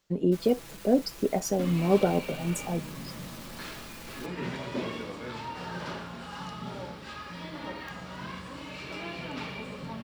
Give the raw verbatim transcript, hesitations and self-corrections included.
In Egypt, both the Esso and Mobile brands are used.